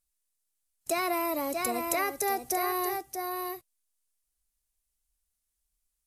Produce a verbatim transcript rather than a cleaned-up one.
Da da da da da da da.